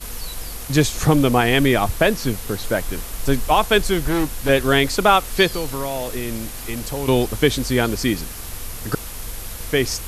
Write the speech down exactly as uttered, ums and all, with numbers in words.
just from the Miami offensive perspective. It's an offensive group that ranks about fifth overall in, in total efficiency on the season. Faced